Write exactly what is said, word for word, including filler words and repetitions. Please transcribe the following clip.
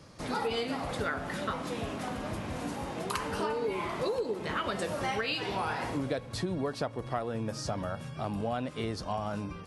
Into our cup. Ooh, ooh, that one's a great one. We've got two workshops we're piloting this summer. Um, one is on